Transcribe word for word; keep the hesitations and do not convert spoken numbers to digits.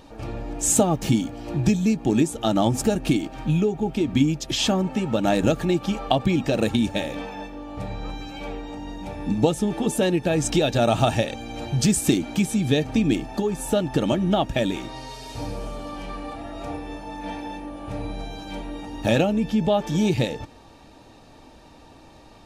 साथ ही Delhi police announce करके लोगों के बीच शांति बनाए रखने की अपील कर रही है। बसों को सैनिटाइज किया जा रहा है, जिससे किसी व्यक्ति में कोई संक्रमण ना फैले। हैरानी की बात यह है